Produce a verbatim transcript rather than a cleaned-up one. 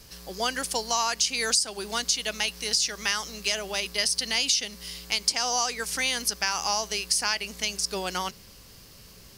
a wonderful lodge here, so we want you to make this your mountain getaway destination and tell all your friends about all the exciting things going on.